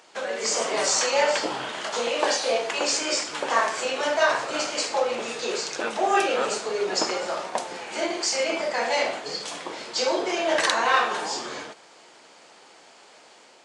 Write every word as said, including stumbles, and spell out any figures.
Της εργασίας και είμαστε επίσης τα θύματα αυτής της πολιτικής. Όλοι εμείς που είμαστε εδώ. Δεν εξαιρείται κανένας. Και ούτε είναι χαρά μας